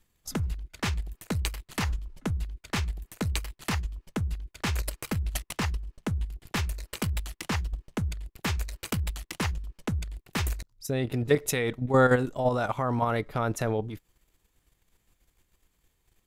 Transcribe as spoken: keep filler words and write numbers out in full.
So then you can dictate where all that harmonic content will be